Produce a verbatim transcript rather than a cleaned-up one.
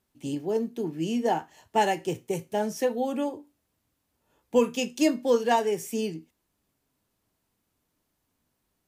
en tu vida para que estés tan seguro? Porque ¿quién podrá decir